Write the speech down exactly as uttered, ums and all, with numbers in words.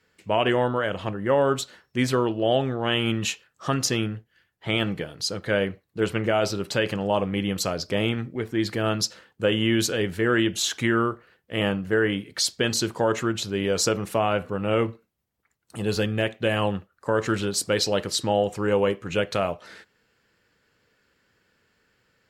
body armor at one hundred yards. These are long-range hunting handguns, okay? There's been guys that have taken a lot of medium-sized game with these guns. They use a very obscure and very expensive cartridge, the uh, seven five Bruneau. It is a neck-down cartridge. It's basically like a small three oh eight projectile.